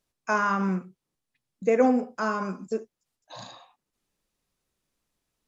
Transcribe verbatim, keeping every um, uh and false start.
um, they don't, um, the,